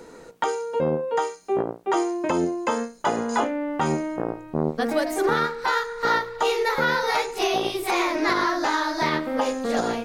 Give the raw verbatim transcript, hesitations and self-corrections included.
Let's put some ha ha ha in the holidays and la la laugh with joy.